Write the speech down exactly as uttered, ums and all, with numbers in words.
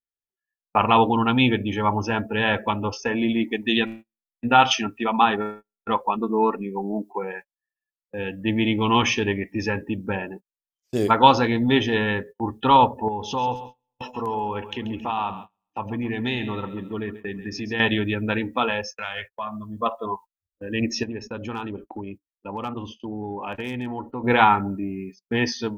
Parlavo con un amico e dicevamo sempre, eh, quando stai lì, lì che devi andarci non ti va mai, però quando torni comunque eh, devi riconoscere che ti senti bene. La Sì. cosa che invece purtroppo soffro e che mi fa, fa venire meno, tra virgolette, il desiderio di andare in palestra è quando mi partono eh, le iniziative stagionali, per cui lavorando su arene molto grandi, spesso